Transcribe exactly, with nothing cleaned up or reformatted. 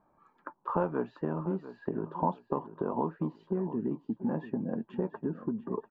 Travel Service est le transporteur officiel de l'équipe nationale tchèque de football.